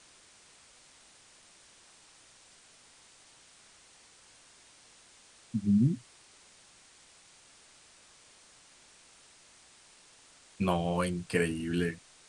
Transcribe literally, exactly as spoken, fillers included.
Ujú. No, increíble.